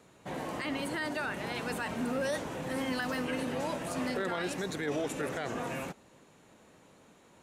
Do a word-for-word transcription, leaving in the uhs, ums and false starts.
And it turned on and it was like, and then it like went really warped. And then Bear in mind, it's meant to be a waterproof camera.